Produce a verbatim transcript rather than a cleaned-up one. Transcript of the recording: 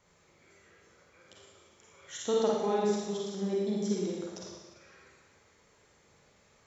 что такое искусственный интеллект